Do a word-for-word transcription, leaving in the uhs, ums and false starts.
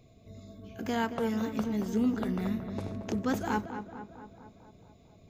अगर आपको यहाँ इसमें जूम करना है तो बस आप